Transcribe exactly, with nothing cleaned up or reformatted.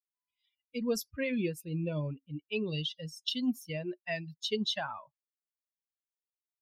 It was previously known in English as Qinxian and Qinchao.